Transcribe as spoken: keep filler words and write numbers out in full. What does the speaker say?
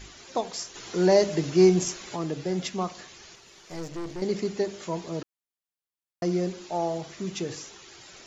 Stocks led the gains on the benchmark as they benefited from a iron ore futures.